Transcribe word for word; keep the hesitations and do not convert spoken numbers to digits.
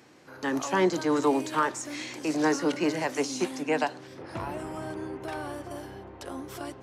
I'm trying to deal with all types, even those who appear to have their shit together.